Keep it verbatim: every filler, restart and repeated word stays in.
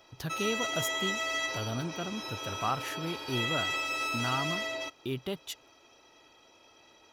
पृथकेव अस्ति तदनन्तरं तत्र पार्श्वे एव नाम इटेच्